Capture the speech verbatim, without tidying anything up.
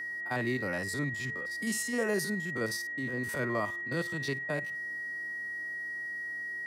aller dans la zone du boss. Ici, à la zone du boss, il va nous falloir notre jetpack,